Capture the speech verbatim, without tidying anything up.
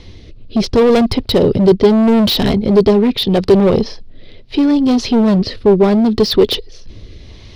He stole on tiptoe in the dim moonshine in the direction of the noise, feeling as he went for one of the switches.